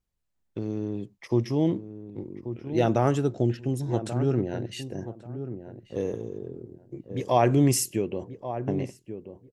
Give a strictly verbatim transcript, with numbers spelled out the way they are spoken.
Eee, çocuğun yani daha önce de konuştuğumuzu hatırlıyorum yani işte. Eee, bir albüm istiyordu. Hani